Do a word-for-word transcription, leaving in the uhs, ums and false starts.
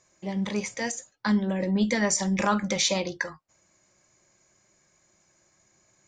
Queden restes en l'ermita de Sant Roc de Xèrica.